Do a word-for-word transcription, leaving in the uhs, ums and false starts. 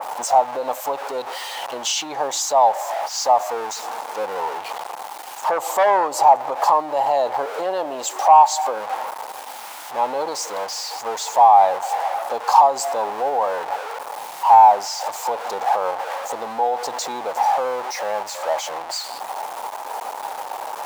have been afflicted, and she herself suffers bitterly. Her foes have become the head, her enemies prosper. Now notice this, verse five, because the Lord has afflicted her for the multitude of her transgressions.